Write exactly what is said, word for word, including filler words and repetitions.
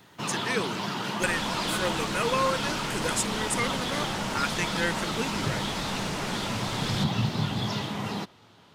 to deal with. But it, for LaMelo and them, because that's what we're talking about, I think they're completely right.